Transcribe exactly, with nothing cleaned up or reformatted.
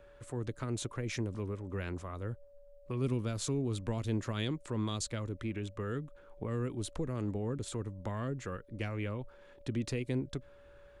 For the consecration of the little grandfather, the little vessel was brought in triumph from Moscow to Petersburg, where it was put on board a sort of barge or gallio to be taken to